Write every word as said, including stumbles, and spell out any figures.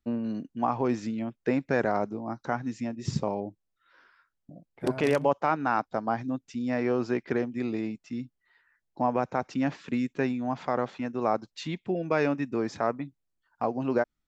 um, um arrozinho temperado, uma carnezinha de sol. Eu queria Cara, botar nata, mas não tinha, eu usei creme de leite com a batatinha frita e uma farofinha do lado, tipo um baião de dois, sabe? Alguns lugares.